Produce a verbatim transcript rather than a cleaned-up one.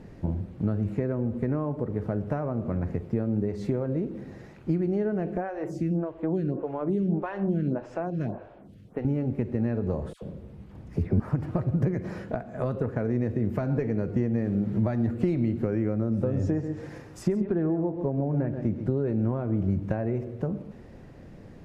Nos dijeron que no porque faltaban con la gestión de Scioli y vinieron acá a decirnos que bueno, como había un baño en la sala, tenían que tener dos. Dijimos, no, no, otros jardines de infantes que no tienen baños químicos, digo, ¿no? Entonces, siempre hubo como una actitud de no habilitar esto.